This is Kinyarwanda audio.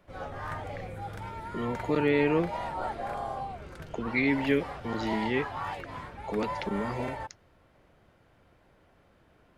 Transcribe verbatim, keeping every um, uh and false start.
Nuko rero ku bw ibyo ngiye kubatumaho